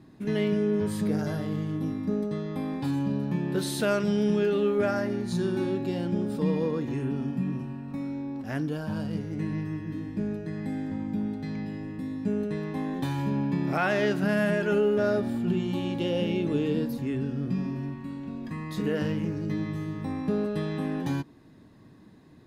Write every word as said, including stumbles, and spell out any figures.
Evening sky, the sun will rise again for you and I. I've had a lovely day with you today.